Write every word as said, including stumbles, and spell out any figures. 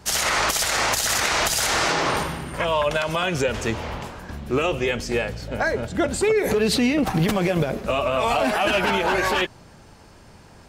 Oh, now mine's empty. Love the M C X. Hey, it's good to see you. Good to see you. Give my gun back. Uh-oh. I'm not giving you a shake.